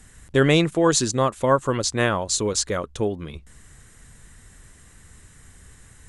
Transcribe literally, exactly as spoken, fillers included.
Their main force is not far from us now, so a scout told me.